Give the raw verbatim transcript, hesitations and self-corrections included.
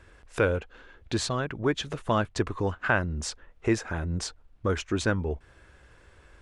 Third, decide which of the five typical hands his hands most resemble.